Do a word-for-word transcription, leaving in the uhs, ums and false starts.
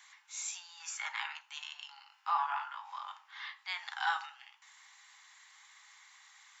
seas and everything all around the world. Then um